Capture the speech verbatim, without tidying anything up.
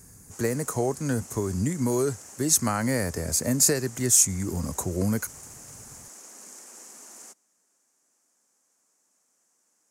blande kortene på en ny måde, hvis mange af deres ansatte bliver syge under coronakrisen.